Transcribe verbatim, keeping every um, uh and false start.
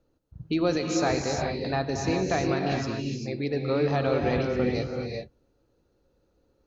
He was excited and at the same time uneasy. Maybe the girl had already forgotten.